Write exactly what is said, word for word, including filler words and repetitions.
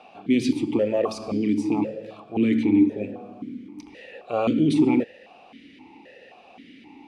mjesecu, to je Markovska ulica u Lekliniku. U suradnji